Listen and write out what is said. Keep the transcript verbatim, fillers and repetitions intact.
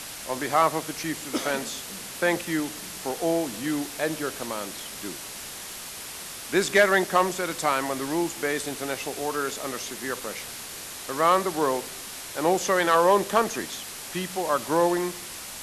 On behalf of the Chiefs of Defense, thank you for all you and your commands do. This gathering comes at a time when the rules-based international order is under severe pressure. Around the world, and also in our own countries, people are growing